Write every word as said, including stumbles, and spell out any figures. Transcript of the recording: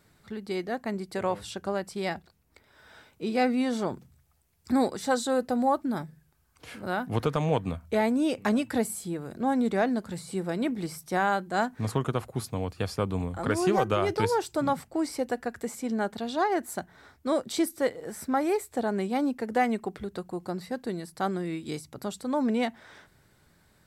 людей, да, кондитеров, mm-hmm. шоколадье. И я вижу, ну, сейчас же это модно, да? Вот это модно. И они, они красивые, ну, они реально красивые, они блестят, да. Насколько это вкусно, вот я всегда думаю. Красиво, ну, я да. не думаю, есть... что на вкусе это как-то сильно отражается, но чисто с моей стороны я никогда не куплю такую конфету и не стану ее есть, потому что, ну, мне...